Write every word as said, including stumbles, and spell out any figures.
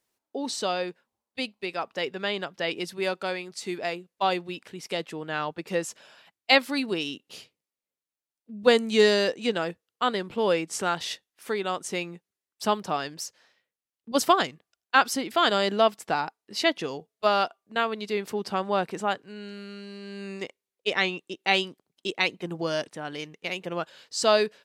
also, big, big update. The main update is we are going to a bi-weekly schedule now, because every week when you're, you know, unemployed slash freelancing sometimes was fine. Absolutely fine. I loved that schedule. But now when you're doing full-time work, it's like, mm, it ain't, it ain't, it ain't gonna work, darling. It ain't gonna work. So